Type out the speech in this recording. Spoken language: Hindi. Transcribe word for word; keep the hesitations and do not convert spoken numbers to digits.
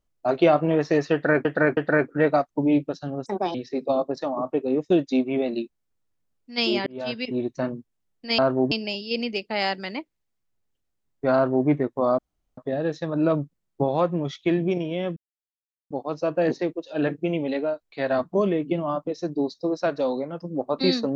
बाकी आपने वैसे ऐसे ट्रैक ट्रैक ट्रैक ट्रैक आपको भी पसंद हो सकती है इसी, तो आप ऐसे वहां पे गए हो फिर जीभी वैली, नहीं यार, या जीबी तीर्थन? नहीं, यार वो नहीं नहीं, ये नहीं देखा यार मैंने। यार वो भी देखो आप यार, ऐसे मतलब बहुत मुश्किल भी नहीं है, बहुत ज्यादा ऐसे कुछ अलग भी नहीं मिलेगा खैर आपको, लेकिन वहां पे ऐसे दोस्तों के साथ जाओगे ना तो बहुत ही हम्म।